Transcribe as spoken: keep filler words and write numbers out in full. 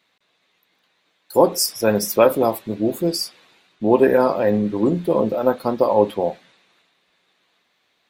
Trotz seines zweifelhaften Rufes wurde er ein berühmter und anerkannter Autor.